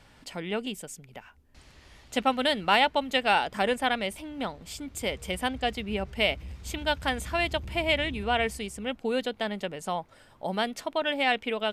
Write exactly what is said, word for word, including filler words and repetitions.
전력이 있었습니다. 재판부는 마약 범죄가 다른 사람의 생명, 신체, 재산까지 위협해 심각한 사회적 폐해를 유발할 수 있음을 보여줬다는 점에서 엄한 처벌을 해야 할 필요가